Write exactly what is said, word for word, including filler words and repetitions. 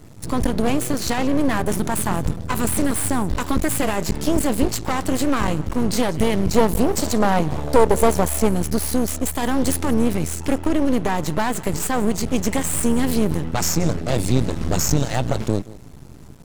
contra doenças já eliminadas no passado. A vacinação acontecerá de quinze a vinte e quatro de maio, com o dia D no dia vinte de maio. Todas as vacinas do SUS estarão disponíveis. Procure uma unidade básica de saúde e diga sim à vida. Vacina é vida. Vacina é para tudo.